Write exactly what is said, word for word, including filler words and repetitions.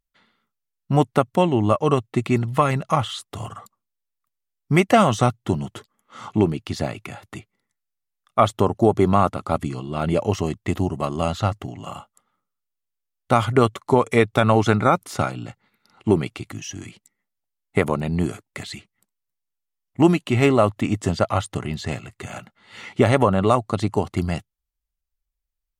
Mutta polulla odottikin vain Astor. Mitä on sattunut? Lumikki säikähti. Astor kuopi maata kaviollaan ja osoitti turvallaan satulaa. Tahdotko, että nousen ratsaille? Lumikki kysyi. Hevonen nyökkäsi. Lumikki heilautti itsensä Astorin selkään, ja hevonen laukkasi kohti mettä.